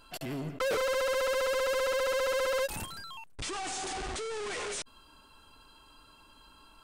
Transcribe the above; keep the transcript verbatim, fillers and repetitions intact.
Just do it!